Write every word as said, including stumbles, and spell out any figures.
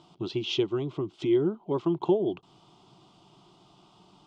Was he shivering from fear or from cold?